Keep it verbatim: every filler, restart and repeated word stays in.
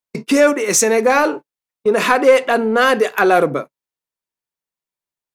kewɗi e Sénégal ina haɗe ɗannade alarba.